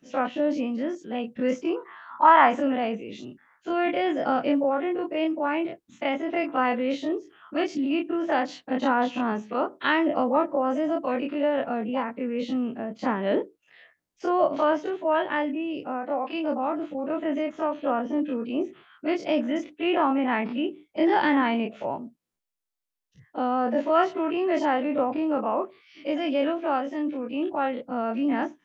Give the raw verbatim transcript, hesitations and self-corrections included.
structural changes like twisting or isomerization. So it is uh, important to pinpoint specific vibrations which lead to such a charge transfer and uh, what causes a particular uh, deactivation uh, channel. So first of all, I'll be uh, talking about the photophysics of fluorescent proteins, which exist predominantly in the anionic form. Uh, the first protein which I'll be talking about is a yellow fluorescent protein called uh, Venus,